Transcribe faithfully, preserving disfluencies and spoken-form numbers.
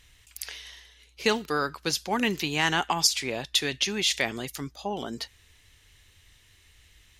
Hilberg was born in Vienna, Austria, to a Jewish family from Poland.